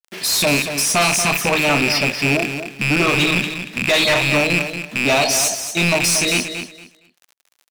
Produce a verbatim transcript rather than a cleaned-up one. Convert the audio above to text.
sont Saint-Symphorien de Château, Bleury, Gaillardon, Gasse, Émancé,